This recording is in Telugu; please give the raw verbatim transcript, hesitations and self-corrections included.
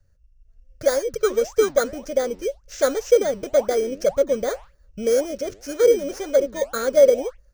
క్లయింట్కు వస్తువు పంపించడానికి సమస్యలు అడ్డుపడ్డాయని చెప్పకుండా మేనేజర్ చివరి నిమిషం వరకు ఆగాడని